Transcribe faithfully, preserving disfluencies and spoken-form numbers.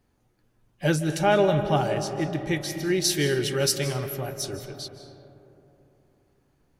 As the title implies, it depicts three spheres resting on a flat surface.